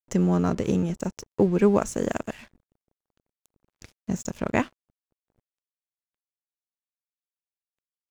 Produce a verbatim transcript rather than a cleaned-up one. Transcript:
till månad är inget att oroa sig över. Nästa fråga.